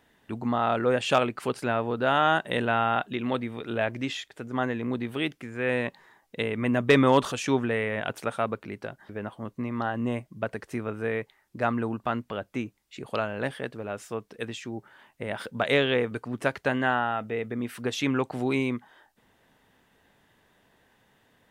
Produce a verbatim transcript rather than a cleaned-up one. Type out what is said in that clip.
דוגמה, לא ישר לקפוץ לעבודה, אלא ללמוד, להקדיש קצת זמן ללימוד עברית, כי זה מנבא מאוד חשוב להצלחה בקליטה. ואנחנו נותנים מענה בתקציב הזה גם לאולפן פרטי, שיכולה ללכת ולעשות איזשהו בערב, בקבוצה קטנה, במפגשים לא קבועים,